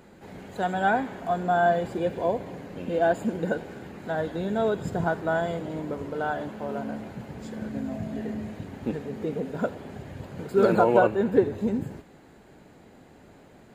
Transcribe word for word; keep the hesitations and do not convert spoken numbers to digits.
seminar on my C F O. He asked me that, like, do you know what's the hotline and blah blah blah and all that. So, I don't know, I didn't, I didn't think of that. Because we're not that in Philippines.